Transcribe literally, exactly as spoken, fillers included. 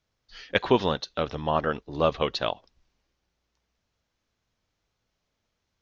Equivalent of the modern love hotel.